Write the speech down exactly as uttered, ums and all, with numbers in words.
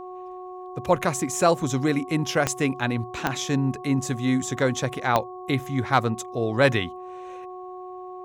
The podcast itself was a really interesting and impassioned interview, so go and check it out if you haven't already.